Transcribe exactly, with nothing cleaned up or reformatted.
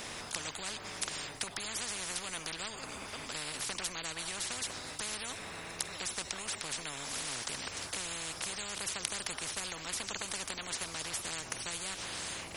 Con lo cual, tú piensas y dices, bueno, en Bilbao, eh, centros maravillosos, pero este plus pues no, no lo tiene. Eh, quiero resaltar que quizá lo más importante que tenemos en Marista Cazalla